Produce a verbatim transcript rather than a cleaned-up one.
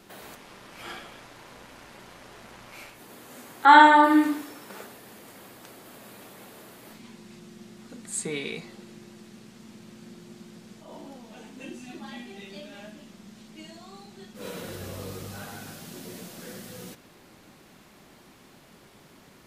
Um, let's see.